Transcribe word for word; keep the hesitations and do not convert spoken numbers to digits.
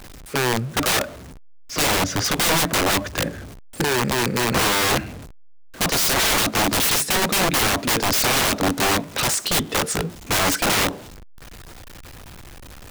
うん、なんかそうなんですよ、そこがやっぱなくて、うんうんうんうん、あとすごいなと思ったシステム関係のアプリだとすごいなと思ったのタスキーってやつなんですけど、